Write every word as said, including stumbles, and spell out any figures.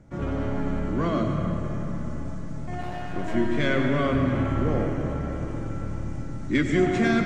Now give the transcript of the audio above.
Run. If you can't run, walk. If you can't